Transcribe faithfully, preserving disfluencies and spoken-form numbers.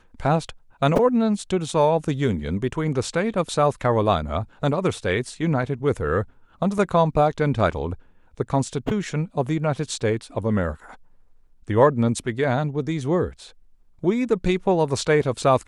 passed an ordinance to dissolve the union between the state of South Carolina and other states united with her under the compact entitled The Constitution of the United States of America. The ordinance began with these words: "We, the people of the state of South